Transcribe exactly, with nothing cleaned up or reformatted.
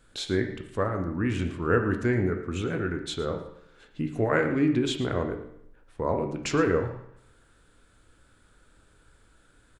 instinct to find the reason for everything that presented itself, he quietly dismounted, followed the trail,